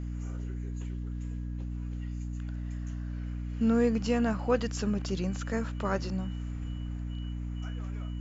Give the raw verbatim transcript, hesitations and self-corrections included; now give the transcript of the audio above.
ну и где находится мариинская впадина